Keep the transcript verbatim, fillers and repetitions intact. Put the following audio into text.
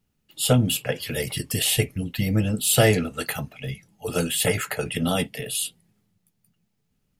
Some speculated this signaled the imminent sale of the company, although Safeco denied this.